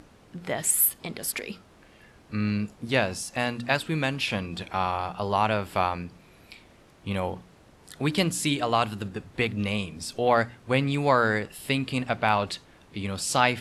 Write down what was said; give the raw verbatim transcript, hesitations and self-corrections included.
this industry. Mm, yes, and as we mentioned, uh, a lot of, um, you know, we can see a lot of the b big names, or when you are thinking about, you know, sci-fi